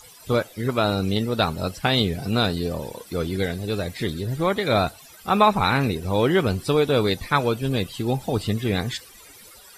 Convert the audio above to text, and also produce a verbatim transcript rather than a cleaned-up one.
对，日本民主党的参议员呢，有有一个人他就在质疑，他说这个安保法案里头，日本自卫队为他国军队提供后勤支援，